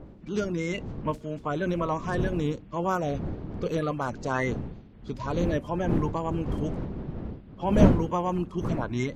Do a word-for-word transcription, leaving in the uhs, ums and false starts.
เรื่องนี้มาฟูมไฟเรื่องนี้มาร้องไห้เรื่องนี้เพราะว่าอะไรตัวเองลำบากใจสุดท้ายเรื่องไหนพ่อแม่มึงรู้ป่ะว่ามึงทุกข์พ่อแม่มึงรู้ป่ะว่ามึงทุกข์ขนาดนี้